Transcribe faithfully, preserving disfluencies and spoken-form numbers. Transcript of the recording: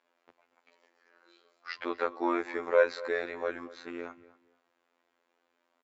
Что такое февральская революция?